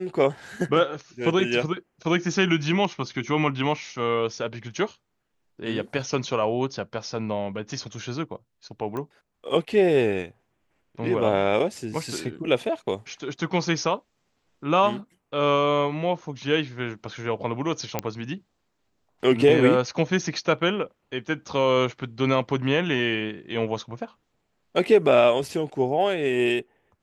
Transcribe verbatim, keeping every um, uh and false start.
quoi. Bah, J'ai envie de te faudrait que, dire. faudrait, faudrait que t'essayes le dimanche, parce que tu vois, moi, le dimanche, euh, c'est apiculture. Et il y a Hmm. personne sur la route, il y a personne dans... Bah, tu sais, ils sont tous chez eux, quoi. Ils sont pas au boulot. Ok. Donc Oui, voilà. bah ouais, c'est- Moi, je ce serait te, cool à faire, quoi. je te, je te conseille ça. Hmm. Là, euh, moi, faut que j'y aille, je vais- parce que je vais reprendre le boulot, tu sais, je suis en pause midi. Ok, Mais oui. euh, ce qu'on fait, c'est que je t'appelle, et peut-être euh, je peux te donner un pot de miel, et, et on voit ce qu'on peut faire. Ok, bah on se tient au courant et